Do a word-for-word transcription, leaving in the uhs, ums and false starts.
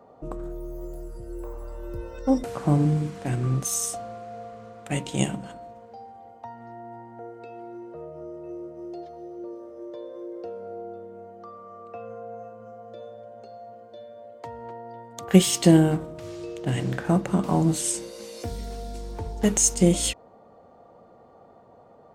vollkommen ganz bei dir an. Richte deinen Körper aus, setz dich